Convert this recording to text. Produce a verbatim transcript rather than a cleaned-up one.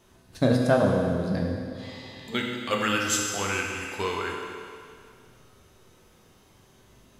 That's not what I was saying. Like, I'm really disappointed in you, Chloe.